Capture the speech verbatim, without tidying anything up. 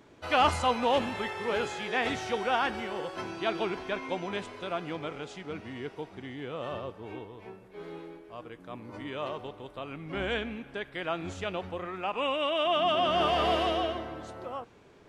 Casa un hondo y cruel silencio huraño, y al golpear como un extraño me recibe el viejo criado. Habré cambiado totalmente que el anciano por la voz.